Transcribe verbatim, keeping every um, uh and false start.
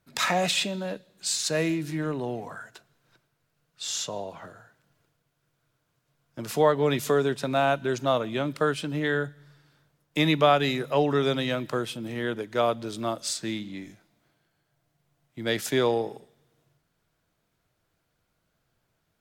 passionate Savior Lord saw her. And before I go any further tonight, there's not a young person here, anybody older than a young person here, that God does not see you. You may feel